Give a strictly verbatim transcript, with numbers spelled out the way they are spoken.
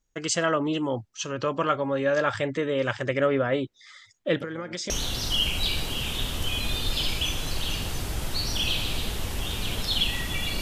aquí será lo mismo, sobre todo por la comodidad de la gente, de la gente que no viva ahí. El problema que siempre...